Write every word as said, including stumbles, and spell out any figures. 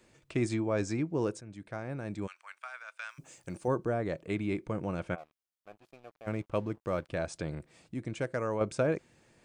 K Z Y Z, Willits and Ukiah, ninety-one point five F M, and Fort Bragg at eighty-eight point one F M. Mendocino County Public Broadcasting. You can check out our website